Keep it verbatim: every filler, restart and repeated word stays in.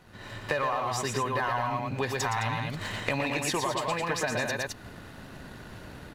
that'll obviously go down with time. And when it gets to about twenty percent, that's